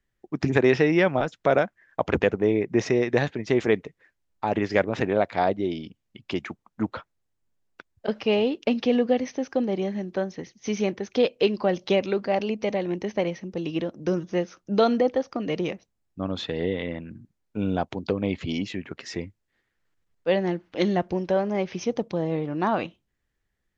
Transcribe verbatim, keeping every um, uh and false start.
Utilizaría ese día más para aprender de, de, ese, de esa experiencia diferente, arriesgarme a salir a la calle y, y que yu- yuca. Ok, ¿en qué lugares te esconderías entonces? Si sientes que en cualquier lugar literalmente estarías en peligro, ¿dónde, es- dónde te esconderías? No, no sé, en, en la punta de un edificio, yo qué sé. Pero en el- en la punta de un edificio te puede ver un ave.